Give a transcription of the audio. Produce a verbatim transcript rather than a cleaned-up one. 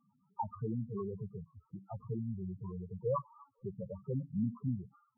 attrayant pour le locateur. Ce qui est attrayant pour le locateur, c'est que la personne maîtrise